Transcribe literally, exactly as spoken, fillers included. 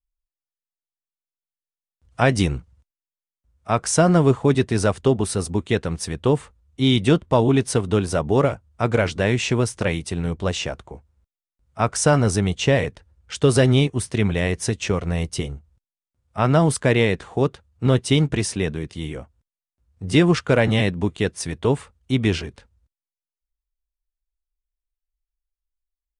один. Оксана выходит из автобуса с букетом цветов и идет по улице вдоль забора, ограждающего строительную площадку. Оксана замечает, что за ней устремляется черная тень. Она ускоряет ход, но тень преследует ее. Девушка роняет букет цветов и бежит.